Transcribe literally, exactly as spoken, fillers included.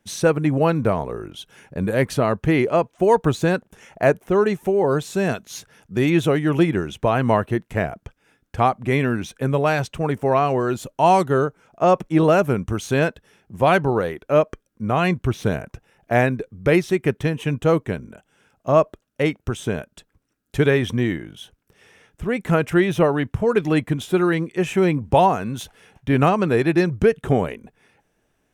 seventy-one dollars, and X R P up four percent at thirty-four cents. These are your leaders by market cap. Top gainers in the last twenty-four hours: Augur up eleven percent, Viberate up nine percent, and Basic Attention Token up eight percent. Today's news. Three countries are reportedly considering issuing bonds denominated in Bitcoin.